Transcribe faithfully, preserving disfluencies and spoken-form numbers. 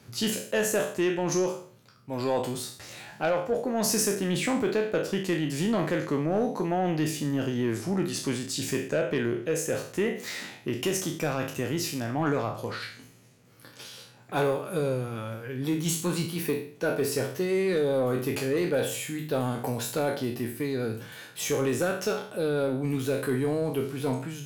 Tiff S R T, bonjour. Bonjour à tous. Alors pour commencer cette émission, peut-être Patrick et Lidvine, en quelques mots, comment définiriez-vous le dispositif étape et le S R T et qu'est-ce qui caractérise finalement leur approche? Alors, euh, les dispositifs étape S R T euh, ont été créés bah, suite à un constat qui a été fait euh, sur les A T, euh, où nous accueillons de plus en plus